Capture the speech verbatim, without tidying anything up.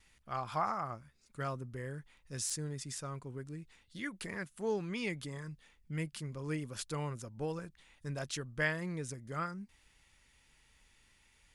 "Aha!" growled the bear as soon as he saw Uncle Wiggily. "You can't fool me again, making believe a stone is a bullet and that your bang is a gun."